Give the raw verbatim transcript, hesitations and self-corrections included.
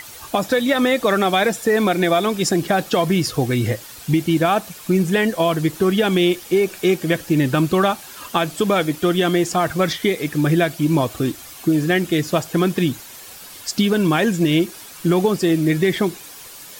Australia में corona virus से मरने वालों की संख्या चौबीस हो गई है। बीती रात क्वींसलैंड और विक्टोरिया में एक एक व्यक्ति ने दम तोड़ा। आज सुबह विक्टोरिया में साठ वर्षीय एक महिला की मौत हुई। क्वींसलैंड के स्वास्थ्य मंत्री स्टीवन माइल्स ने लोगों से निर्देशों